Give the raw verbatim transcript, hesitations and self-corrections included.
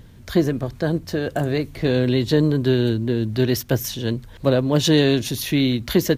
très importante avec les jeunes de, de, de l'espace jeune. Voilà, moi je, je suis très satisfaite